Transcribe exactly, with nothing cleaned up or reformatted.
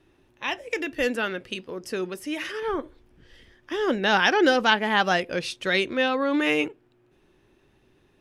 I think it depends on the people too. But see, I don't, I don't know. I don't know if I could have like a straight male roommate.